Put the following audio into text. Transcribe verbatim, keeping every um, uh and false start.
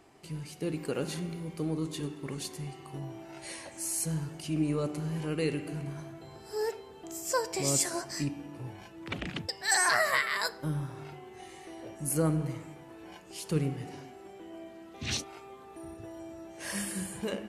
今日左から順にお友達を殺していこう。さあ君は耐えられるかな。そうでしょう。まず一本。ああ、残念。一人目だ。